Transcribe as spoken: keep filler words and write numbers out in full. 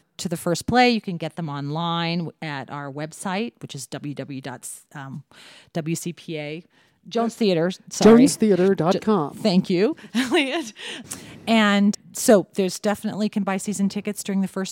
to the First Play, you can get them online at our website, which is w w w dot w c p a Jones Theater, sorry. jones theater dot com. Thank you, Elliot. And so there's definitely can buy season tickets during the first